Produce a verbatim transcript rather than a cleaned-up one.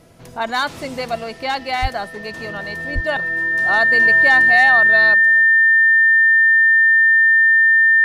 हरनाथ सिंह दे वल्लों कहा गया है। दस देंगे कि उन्होंने ट्विटर ते लिखा है और